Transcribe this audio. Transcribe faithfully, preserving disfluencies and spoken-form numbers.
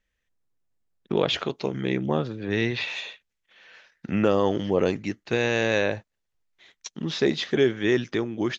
Eu acho que eu tomei uma vez. Não, o moranguito é. Não sei descrever, ele tem um gosto